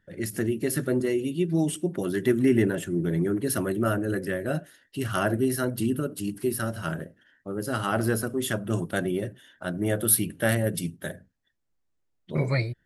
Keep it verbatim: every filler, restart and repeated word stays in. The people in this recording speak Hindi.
इस तरीके से बन जाएगी कि वो उसको पॉजिटिवली लेना शुरू करेंगे, उनके समझ में आने लग जाएगा कि हार के साथ जीत और जीत के साथ हार है। और वैसा हार जैसा कोई शब्द होता नहीं है, आदमी या तो सीखता है या जीतता है। तो वही